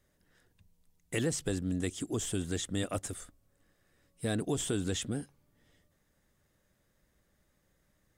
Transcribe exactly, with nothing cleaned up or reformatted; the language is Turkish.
Elesbezmindeki o sözleşmeye atıf. Yani o sözleşme